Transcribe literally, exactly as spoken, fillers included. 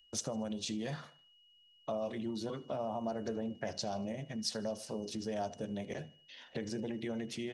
कम होनी चाहिए और यूजर हमारा डिजाइन पहचाने इंस्टेड ऑफ चीजें याद करने के। फ्लेक्सिबिलिटी होनी चाहिए,